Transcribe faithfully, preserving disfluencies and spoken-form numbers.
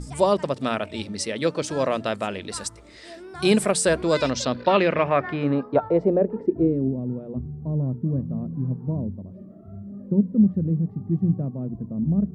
valtavat määrät ihmisiä, joko suoraan tai välillisesti. Infrassa ja tuotannossa on paljon rahaa kiinni ja esimerkiksi E U-alueella alaa tuetaan ihan valtavasti. Tottumuksen lisäksi kysyntää vaikutetaan markkinoilla.